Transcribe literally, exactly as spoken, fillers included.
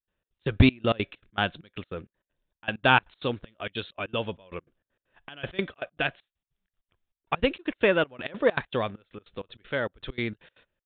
to be like Mads Mikkelsen. And that's something I just, I love about him. And I think that's, I think you could say that about every actor on this list, though, to be fair, between